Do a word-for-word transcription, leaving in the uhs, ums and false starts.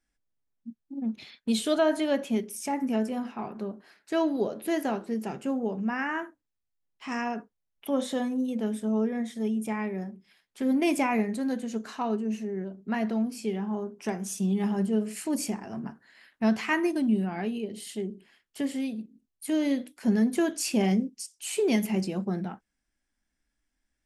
嗯，你说到这个铁家庭条件好的，就我最早最早就我妈，她做生意的时候认识的一家人，就是那家人真的就是靠就是卖东西，然后转型，然后就富起来了嘛。然后她那个女儿也是，就是就是可能就前去年才结婚的。